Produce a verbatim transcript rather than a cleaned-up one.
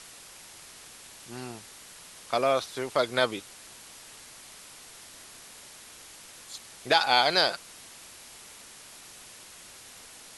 مم. خلاص شوف اجنبي. لا انا